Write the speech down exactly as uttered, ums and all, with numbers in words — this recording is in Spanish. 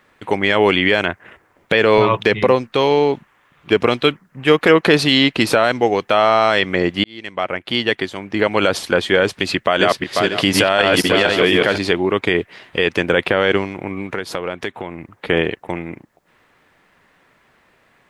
comida boliviana. Pero Ah, ok. de pronto, de pronto yo creo que sí, quizá en Bogotá, en Medellín, en Barranquilla, que son, digamos, las, las ciudades principales, quizá iría y estoy casi seguro que eh, tendrá que haber un, un restaurante con, que, con